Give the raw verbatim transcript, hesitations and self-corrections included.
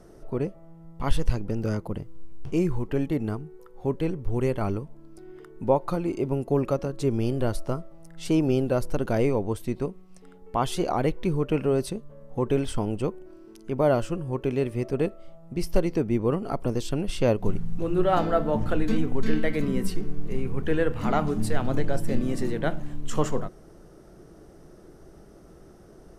করে পাশে থাকবেন দয়া করে। এই হোটেলটির নাম হোটেল ভোরের আলো। বকখালি এবং কলকাতার যে মেইন রাস্তা, সেই মেইন রাস্তার গায়ে অবস্থিত। পাশে আরেকটি হোটেল রয়েছে, হোটেল সংযোগ। এবার আসুন হোটেলের ভেতরের বিস্তারিত বিবরণ আপনাদের সামনে শেয়ার করি। বন্ধুরা, আমরা বকখালির এই হোটেলটাকে নিয়েছি। এই হোটেলের ভাড়া হচ্ছে আমাদের কাছ থেকে নিয়েছে যেটা ছশো টাকা।